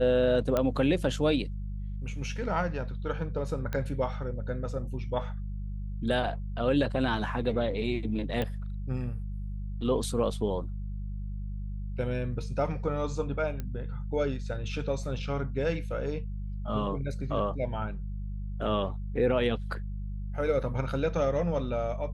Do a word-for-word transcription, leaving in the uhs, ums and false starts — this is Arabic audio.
تبقى مكلفة شوية. مش مشكله عادي يعني، تقترح انت مثلا مكان فيه بحر، مكان مثلا ما فيهوش بحر. لا اقول لك انا على حاجة بقى ايه من الاخر. امم. الاقصر واسوان. تمام، بس انت عارف ممكن ننظم دي بقى كويس يعني، الشتاء اصلا الشهر الجاي فايه، ممكن اه ناس كتير اه تطلع معانا. اه ايه رأيك؟ حلو، طب هنخليها طيران ولا